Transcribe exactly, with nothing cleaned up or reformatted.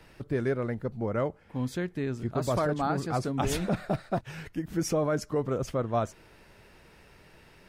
Hoteleira lá em Campo Mourão. Com certeza. Ficou as farmácias com, as, também. O que, que o pessoal mais compra nas farmácias?